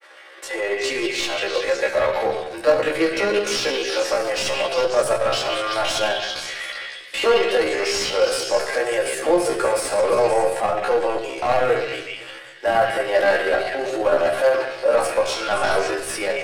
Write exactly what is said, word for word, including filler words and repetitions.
dziewięćdziesiątego piątego roku. Dobry wieczór, przy mikrofonie Szomotowa zapraszam na nasze piąte już spotkanie z muzyką soulową, funkową i R and B na antenie radia U W M F M. Rozpoczynamy audycję